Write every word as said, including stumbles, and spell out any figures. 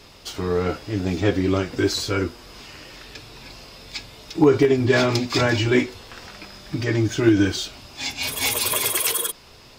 for uh, anything heavy like this, so we're getting down gradually, getting through this.